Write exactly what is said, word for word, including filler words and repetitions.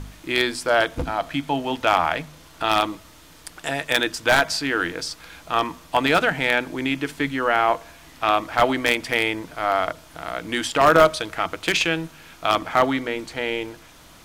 is that uh, people will die, um, and, and it's that serious. Um, on the other hand, we need to figure out um, how we maintain uh, uh, new startups and competition, um, how we maintain